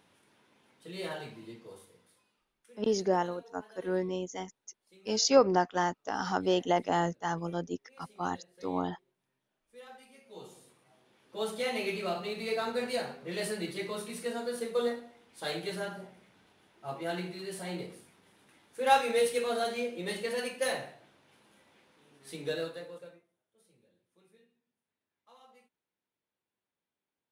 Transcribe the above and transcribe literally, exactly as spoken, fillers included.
Vizsgálódva körülnézett, és jobbnak látta, ha végleg eltávolodik a parttól.